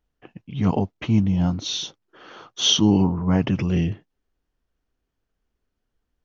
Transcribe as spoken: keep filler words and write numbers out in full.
your opinions so readily.